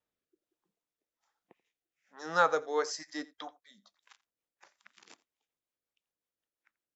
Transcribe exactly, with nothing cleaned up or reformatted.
не надо было сидеть тупить